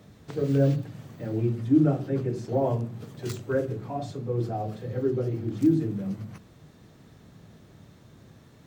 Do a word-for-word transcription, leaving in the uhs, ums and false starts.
from them, and we do not think it's wrong to spread the costs of those out to everybody who's using them.